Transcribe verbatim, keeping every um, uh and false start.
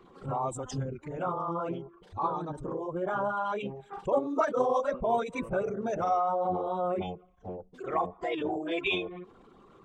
Casa cercherai, tana troverai, tomba dove poi ti fermerai. Grotte lunedì,